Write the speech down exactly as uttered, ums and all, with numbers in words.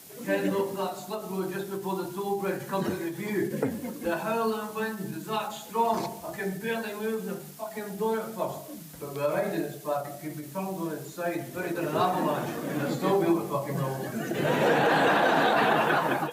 Heading up that slip road just before the toll bridge coming into view. The howling wind is that strong, I can barely move the fucking door at first. But with a ride in its back, it can be turned on its side, buried in an avalanche, and I'll still be able to fucking roll.